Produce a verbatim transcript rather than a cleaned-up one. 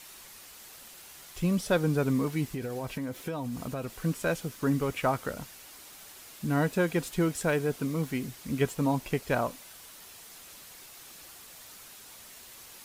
Team seven's at a movie theater watching a film about a princess with rainbow chakra. Naruto gets too excited at the movie and gets them all kicked out.